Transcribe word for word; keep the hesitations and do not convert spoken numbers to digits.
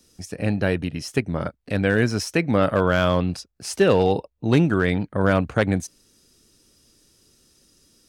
is to end diabetes stigma. And there is a stigma around, still lingering around pregnancy.